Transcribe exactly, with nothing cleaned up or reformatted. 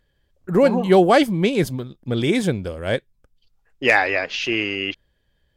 Rowan, oh. your wife May is Mal- Malaysian though, right? Yeah, yeah. She